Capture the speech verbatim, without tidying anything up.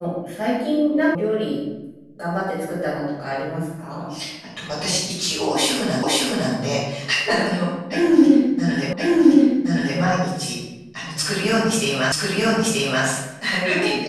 最近なんか料理頑張って作ったのとかありますか？と、私、一応主婦なん、主婦なんで、あの、はい。なので、はい。なので、毎日、あの、作るようにしています。作るようにしています。ルーティン